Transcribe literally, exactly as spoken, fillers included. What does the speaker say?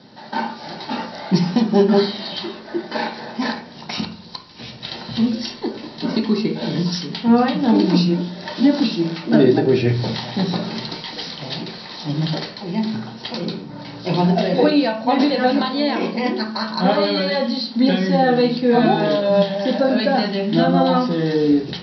C'est couché. Ah ouais, non, il est couché. Il est couché. Il est couché. Oui, apprends-lui les bonnes manières. Ah, il a dû se blesser avec... Euh, c'est pas une table. Non, non, non.